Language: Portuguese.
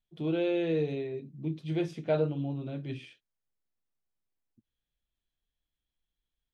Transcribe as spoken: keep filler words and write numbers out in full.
Cultura é muito diversificada no mundo, né, bicho?